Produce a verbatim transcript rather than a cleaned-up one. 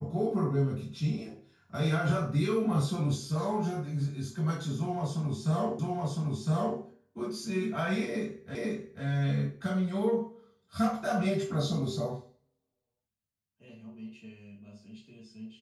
colocou o problema que tinha, a I A já deu uma solução, já esquematizou uma solução, usou uma solução, putz, aí, aí é, caminhou rapidamente para a solução. É, realmente é bastante interessante.